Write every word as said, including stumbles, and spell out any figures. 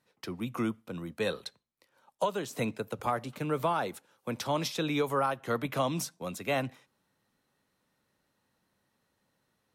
to regroup and rebuild. Others think that the party can revive when Taoiseach Leo Varadkar becomes, once again,